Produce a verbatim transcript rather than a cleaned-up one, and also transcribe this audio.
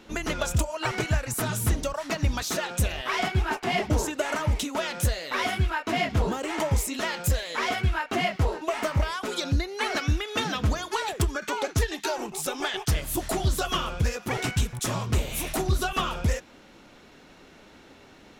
Mimi bastola bila risasi, njoroge ni mashete. Hayo ni mapepo. Usidharau kiwete. Hayo ni mapepo. Maringo usilete. Hayo ni mapepo. Madharau ya nini na mimi na wewe tumetoka chini kwa roots za mete. Fukuza mapepo Kipchoge. Fukuza mapepo.